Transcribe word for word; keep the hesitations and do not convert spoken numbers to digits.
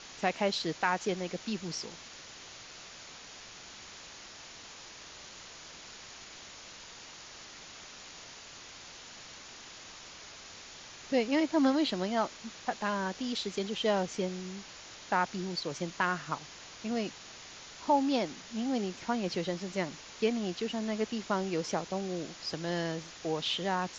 才开始搭建那个庇护所。对，因为他们为什么要他搭第一时间就是要先搭庇护所，先搭好，因为后面因为你荒野求生是这样，给你就算那个地方有小动物，什么果实啊